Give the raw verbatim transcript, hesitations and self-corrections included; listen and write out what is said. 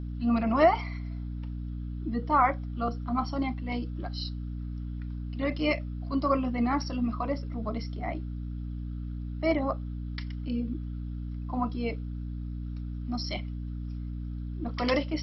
El número nueve, de Tarte, los Amazonia Clay Blush. Creo que junto con los de NARS son los mejores rubores que hay, pero eh, como que, no sé, los colores que